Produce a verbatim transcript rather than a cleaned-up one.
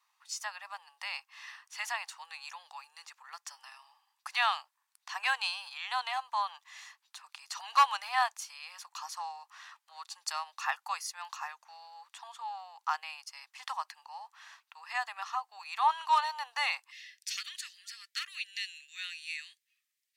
시작을 해봤는데 세상에 저는 이런 거 있는지 몰랐잖아요. 그냥 당연히 일 년에 한 번 저기 점검은 해야지 해서 가서 뭐 진짜 뭐 갈 거 있으면 갈고 청소 안에 이제 필터 같은 거 또 해야 되면 하고 이런 건 했는데 자동차 검사가 따로 있는 모양이에요.